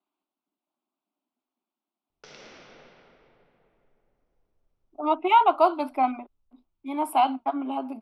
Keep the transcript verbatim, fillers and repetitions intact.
هو في علاقات بتكمل، في ناس ساعات بتكمل لحد